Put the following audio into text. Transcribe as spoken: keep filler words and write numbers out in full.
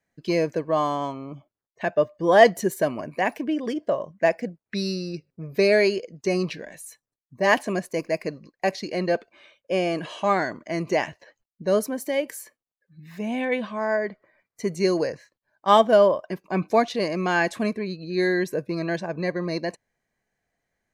give the wrong type of blood to someone, that could be lethal. That could be very dangerous. That's a mistake that could actually end up in harm and death. Those mistakes, very hard to deal with. Although, if I'm fortunate in my twenty-three years of being a nurse, I've never made that